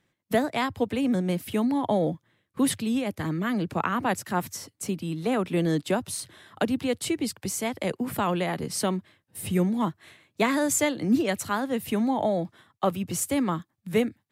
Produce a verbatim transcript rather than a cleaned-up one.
Hvad er problemet med fjumreår? Husk lige, at der er mangel på arbejdskraft til de lavtlønnede jobs, og de bliver typisk besat af ufaglærte som fjumre. Jeg havde selv niogtredive fjumreår, og vi bestemmer, hvem